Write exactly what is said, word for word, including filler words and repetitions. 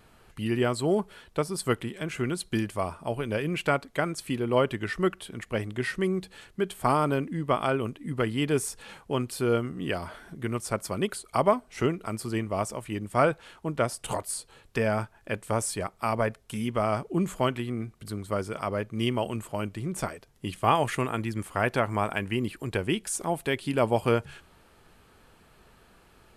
Spiel ja so, dass es wirklich ein schönes Bild war. Auch in der Innenstadt ganz viele Leute geschmückt, entsprechend geschminkt, mit Fahnen überall und über jedes. Und ähm, ja, genutzt hat zwar nichts, aber schön anzusehen war es auf jeden Fall. Und das trotz der etwas ja arbeitgeberunfreundlichen bzw. arbeitnehmerunfreundlichen Zeit. Ich war auch schon an diesem Freitag mal ein wenig unterwegs auf der Kieler Woche.